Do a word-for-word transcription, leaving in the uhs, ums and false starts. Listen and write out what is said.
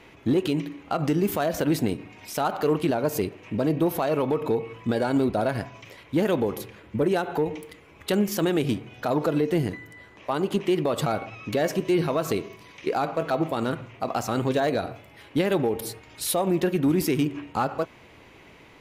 लेकिन अब Delhi fire service ने सात करोड़ की लागत से बने दो फायर रोबोट को मैदान में उतारा है। यह रोबोट्स बड़ी आग को चंद समय में ही काबू कर लेते हैं। पानी की तेज बौछार, गैस की तेज हवा से आग पर काबू पाना अब आसान हो जाएगा। यह रोबोट्स सौ मीटर की दूरी से ही आग पर